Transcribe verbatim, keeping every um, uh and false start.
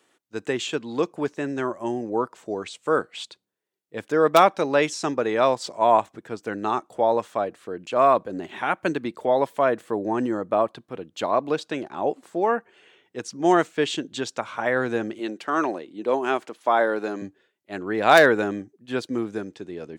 that they should look within their own workforce first. If they're about to lay somebody else off because they're not qualified for a job and they happen to be qualified for one you're about to put a job listing out for, it's more efficient just to hire them internally. You don't have to fire them and rehire them, just move them to the other